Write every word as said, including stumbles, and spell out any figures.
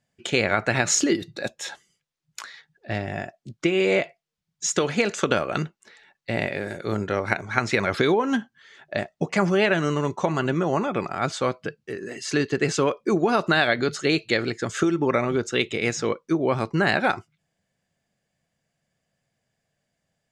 indikerat det här slutet. Eh, det står helt för dörren eh, under hans generation eh, och kanske redan under de kommande månaderna. Alltså att eh, slutet är så oerhört nära, Guds rike, liksom fullbordan av Guds rike är så oerhört nära.